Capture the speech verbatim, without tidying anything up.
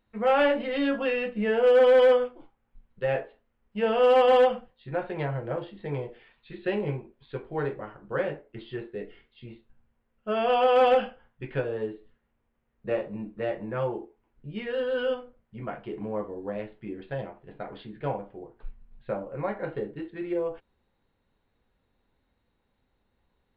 right here with you. That's yo. She's not singing out her nose. She's singing. She's singing supported by her breath. It's just that she's uh because that that note you you might get more of a raspier sound. That's not what she's going for. So, and like I said, this video.